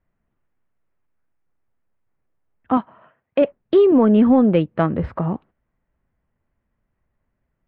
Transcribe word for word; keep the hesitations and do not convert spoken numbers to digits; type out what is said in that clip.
あ、え、院も日本で行ったんですか？